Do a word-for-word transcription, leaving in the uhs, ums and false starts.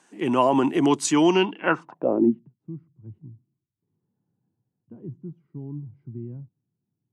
enormen Emotionen erst gar nicht zu sprechen. Da ist es schon schwer,